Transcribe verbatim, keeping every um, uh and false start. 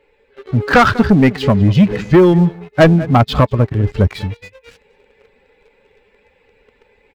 Een krachtige mix van muziek, film en maatschappelijke reflectie.